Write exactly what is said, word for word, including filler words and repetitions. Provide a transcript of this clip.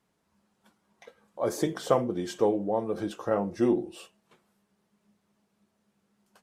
I think somebody stole one of his crown jewels.